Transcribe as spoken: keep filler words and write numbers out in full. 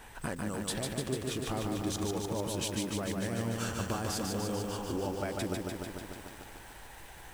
I know technically I should probably just go across the street right now and buy some oil, walk back to the